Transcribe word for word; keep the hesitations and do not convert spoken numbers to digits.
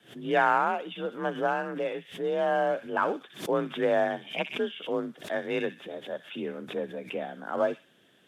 Ja, ich würde mal sagen, der ist sehr laut und sehr hektisch und er redet sehr, sehr viel und sehr, sehr gern. Aber ich